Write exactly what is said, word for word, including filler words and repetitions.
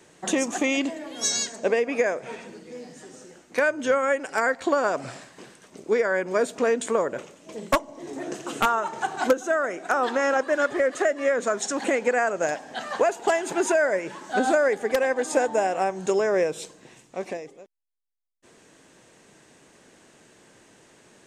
To feed a baby goat. Come join our club. We are in West Plains, Florida. Oh, uh, Missouri. Oh man, I've been up here ten years. I still can't get out of that. West Plains, Missouri. Missouri. Forget I ever said that. I'm delirious. Okay.